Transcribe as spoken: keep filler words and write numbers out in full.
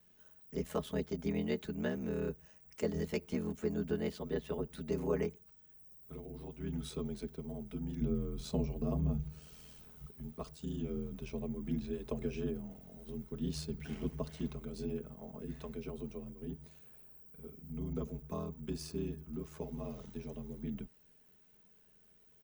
Les forces ont été diminuées tout de même. Euh, quels effectifs vous pouvez nous donner sans bien sûr tout dévoiler? Alors aujourd'hui, nous sommes exactement deux mille cent gendarmes. Une partie euh, des gendarmes mobiles est engagée en, en zone police et puis l'autre partie est engagée en, est engagée en zone gendarmerie. Euh, nous n'avons pas baissé le format des gendarmes mobiles depuis